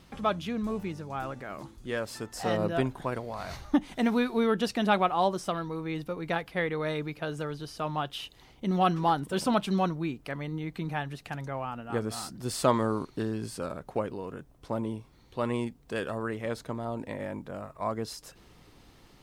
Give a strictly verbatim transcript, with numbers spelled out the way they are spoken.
About June movies a while ago. Yes, it's and, uh, been uh, quite a while. And we we were just going to talk about all the summer movies, but we got carried away because there was just so much in one month. There's so much in one week. I mean, you can kind of just kind of go on and on. Yeah, this and on. the summer is uh, quite loaded. Plenty, plenty that already has come out, and uh, August